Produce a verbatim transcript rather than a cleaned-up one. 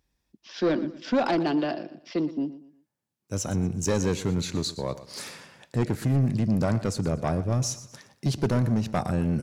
für, füreinander finden. Das ist ein sehr, sehr schönes Schlusswort. Elke, vielen lieben Dank, dass du dabei warst. Ich bedanke mich bei allen